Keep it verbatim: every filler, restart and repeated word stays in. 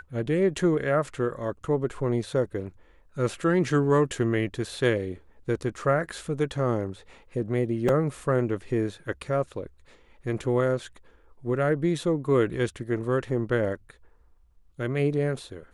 A day or two after October twenty-second, a stranger wrote to me to say that the tracts for the Times had made a young friend of his a Catholic, and to ask, would I be so good as to convert him back? I made answer,